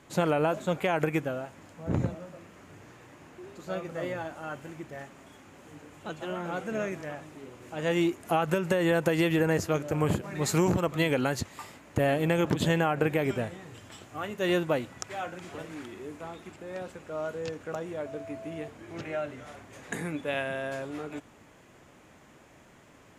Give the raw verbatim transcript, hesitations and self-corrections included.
तुसां लाला तुसां क्या आर्डर कीता दा तुसां कीता है आदिल कीता है आदिल आदिल कीता है अच्छा जी आदिल ते जेह्ड़ा तैयब जेह्ड़ा इस वक्त मसरूफ न अपनी गल्लां च ते इन्हां कोल पुछने ने आर्डर क्या कीता है हाँ जी तैयब भाई क्या आर्डर कीता जी तां कीते है सरकार कढ़ाई आर्डर कीती है हुंडे वाली ते